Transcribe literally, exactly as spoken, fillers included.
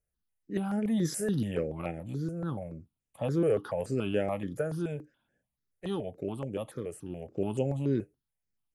压力是有啦，就是那种还是会有考试的压力，但是因为我国中比较特殊，我国中是